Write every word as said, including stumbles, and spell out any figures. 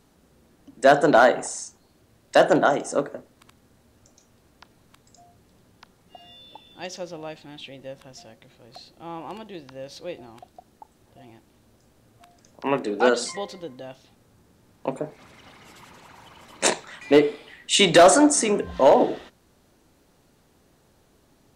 Death and ice. Death and ice, okay. Ice has a life mastery, death has sacrifice. Um, I'm gonna do this. Wait, no. Dang it. I'm gonna do this. I just bolted to death. Okay. Maybe she doesn't seem to. Oh.